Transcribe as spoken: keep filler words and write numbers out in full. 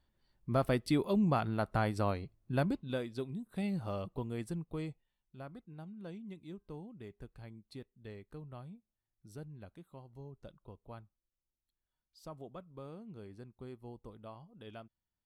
Và phải chịu ông bạn là tài giỏi, là biết lợi dụng những khe hở của người dân quê, là biết nắm lấy những yếu tố để thực hành triệt để câu nói dân là cái kho vô tận của quan. Sau vụ bắt bớ người dân quê vô tội đó để làm